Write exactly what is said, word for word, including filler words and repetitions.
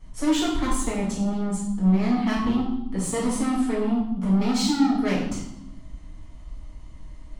Social prosperity means the man happy, the citizen free, the nation great.